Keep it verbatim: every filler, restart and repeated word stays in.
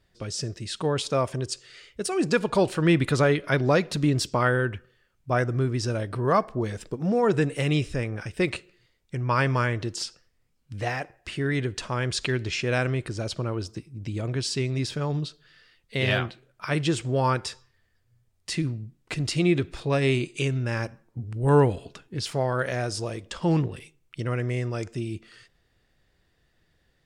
by synthy score stuff. And it's it's always difficult for me because I, I like to be inspired by the movies that I grew up with. But more than anything, I think in my mind, it's that period of time scared the shit out of me because that's when I was the, the youngest seeing these films. And yeah. I just want to continue to play in that world as far as like tonally, you know what I mean? Like the,